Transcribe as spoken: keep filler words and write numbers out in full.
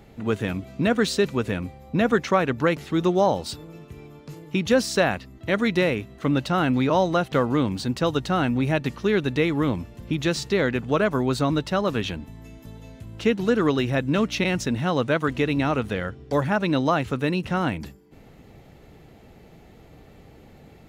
with him, never sit with him, never try to break through the walls. He just sat, every day, from the time we all left our rooms until the time we had to clear the day room, he just stared at whatever was on the television. Kid literally had no chance in hell of ever getting out of there, or having a life of any kind.